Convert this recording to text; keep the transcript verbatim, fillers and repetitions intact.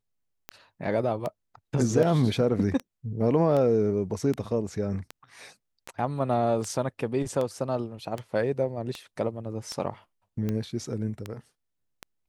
يا جدع بقى، ما ازاي يا عم مش تهزرش. عارف دي؟ معلومة بسيطة خالص يعني. يا عم انا السنه الكبيسه والسنه اللي مش عارفه ايه ده، معليش في الكلام انا ده الصراحه. ماشي، اسأل انت بقى.